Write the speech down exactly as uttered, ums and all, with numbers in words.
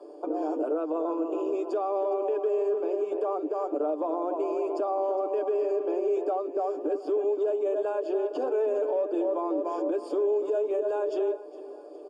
रवानी जानिबे मैदान रवानी जानिबे मैदान به سوی لشکر عدوان به سوی لشکر